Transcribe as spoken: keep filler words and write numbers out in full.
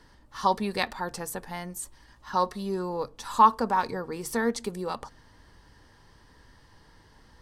help you get participants, help you talk about your research, give you a